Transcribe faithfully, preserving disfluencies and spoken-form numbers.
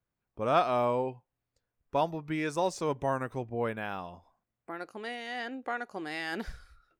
But uh-oh. Bumblebee is also a barnacle boy now. Barnacle man, barnacle man.